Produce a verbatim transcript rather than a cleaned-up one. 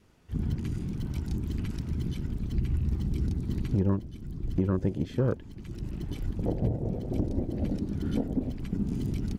You don't, you don't think he should?